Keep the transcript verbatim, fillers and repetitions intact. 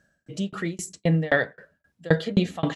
decreased in their, their kidney function